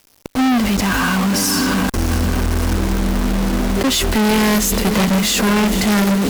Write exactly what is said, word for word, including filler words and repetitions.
und wieder aus. Du spürst, wie deine Schultern